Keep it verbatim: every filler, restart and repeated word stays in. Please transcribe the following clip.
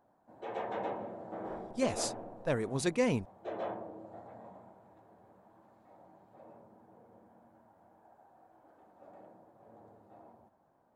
Yes, there it was again.